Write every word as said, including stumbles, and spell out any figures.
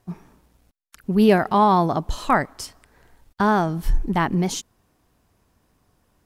We are all a part of that mission.